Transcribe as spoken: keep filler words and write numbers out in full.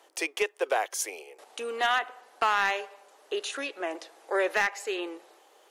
to get the vaccine. Do not buy a treatment or a vaccine